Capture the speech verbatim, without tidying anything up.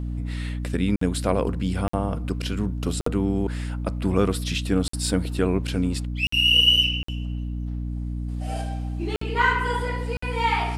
který neustále odbíhá dopředu, dozadu a tuhle roztříštěnost jsem chtěl přenést. Kdy k nám zase přijdeš?